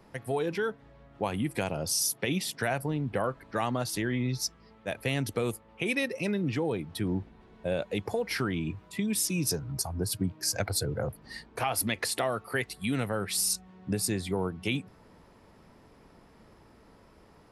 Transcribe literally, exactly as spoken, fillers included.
Trek Voyager, why, you've got a space-traveling dark drama series that fans both hated and enjoyed to uh, a paltry two seasons on this week's episode of Cosmic Star Crit Universe. This is your gate